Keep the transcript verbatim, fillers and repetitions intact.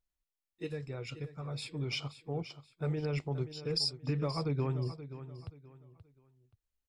Élagage, réparation de charpente, aménagement de pièces, débarras de grenier.